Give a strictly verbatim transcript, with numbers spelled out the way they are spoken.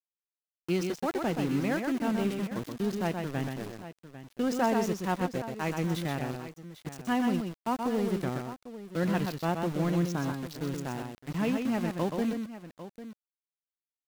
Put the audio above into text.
is supported by the American Foundation for Suicide Prevention. Suicide is a topic that hides in the shadows. It's time we talk away the dark, learn how to spot the warning signs for suicide, and how you can have an open,